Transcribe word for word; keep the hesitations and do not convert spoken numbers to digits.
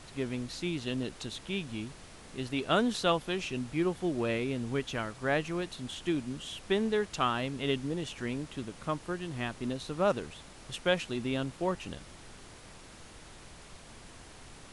Thanksgiving season at Tuskegee is the unselfish and beautiful way in which our graduates and students spend their time in administering to the comfort and happiness of others, especially the unfortunate.